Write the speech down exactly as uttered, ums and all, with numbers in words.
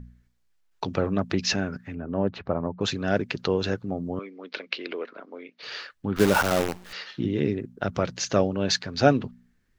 comprar una pizza en la noche para no cocinar y que todo sea como muy, muy tranquilo, ¿verdad? Muy, muy relajado. Y eh, aparte está uno descansando.